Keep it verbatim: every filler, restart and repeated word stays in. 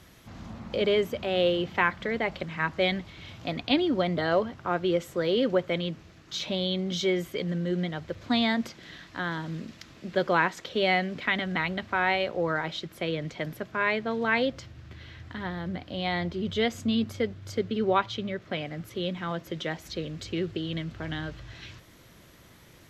It is a factor that can happen in any window, obviously, with any changes in the movement of the plant. Um, the glass can kind of magnify, or I should say intensify, the light. Um, and you just need to, to be watching your plant and seeing how it's adjusting to being in front of